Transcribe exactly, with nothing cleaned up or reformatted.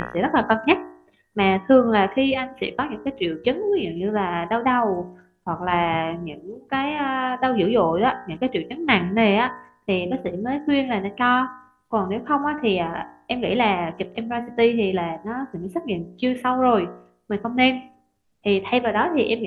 sẽ rất là cân nhắc. Mà thường là khi anh sẽ có những cái triệu chứng ví dụ như là đau đầu hoặc là những cái đau dữ dội đó, những cái triệu chứng nặng nề á, thì bác sĩ mới khuyên là nên co. Còn nếu không á, thì à, em nghĩ là chụp em rờ i xê tê thì là nó sẽ xét nghiệm chưa sâu rồi, mình không nên. Thì thay vào đó thì em nghĩ